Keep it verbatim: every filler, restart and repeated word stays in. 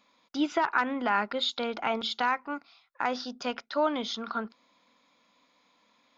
Diese Anlage stellt einen starken architektonischen Kontrast dar.